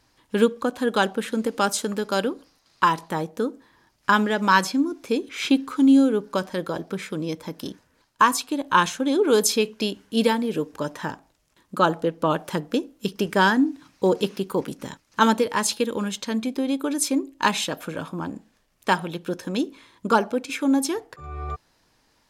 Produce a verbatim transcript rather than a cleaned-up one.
রূপকথার গল্প শুনতে পছন্দ করো, আর তাই তো আমরা মাঝে মধ্যে শিক্ষণীয় রূপকথার গল্প শুনিয়ে থাকি। আজকের আসরেও রয়েছে একটি ইরানি রূপকথা। গল্পের পর থাকবে একটি গান ও একটি কবিতা। আমাদের আজকের অনুষ্ঠানটি তৈরি করেছেন আশরাফুর রহমান। তাহলে প্রথমেই গল্পটি শোনা যাক।